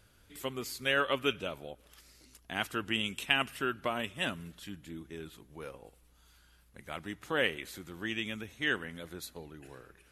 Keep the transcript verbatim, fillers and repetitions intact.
from the snare of the devil after being captured by him to do his will. May God be praised through the reading and the hearing of his holy word.